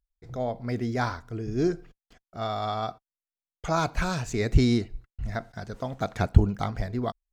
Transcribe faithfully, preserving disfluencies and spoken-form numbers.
ก็ไม่ได้ยากหรือพลาดท่าเสียทีนะครับอาจจะต้องตัดขาดทุนตามแผนที่วาง